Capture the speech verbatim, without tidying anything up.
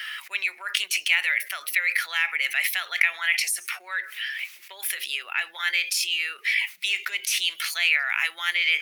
when you're working together, it felt very collaborative. I felt like I wanted to support both of you. I wanted to be a good team player. I wanted it